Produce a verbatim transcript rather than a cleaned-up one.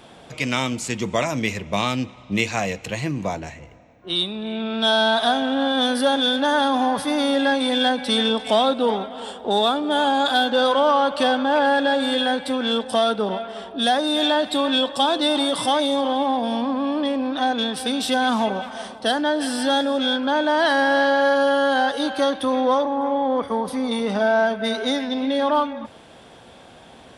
के नाम से जो बड़ा मेहरबान निहायत रहम वाला है। इन्ना अंज़लनाहु फी लैलतिल क़द्र वमा अदराका मा लैलतुल क़द्र लैलतुल क़द्रि खैरुम मिन अल्फि शहर तनज़्ज़लुल मलाइकतु वर्रूहु फ़ीहा बिइज़्नि रब्बिहिम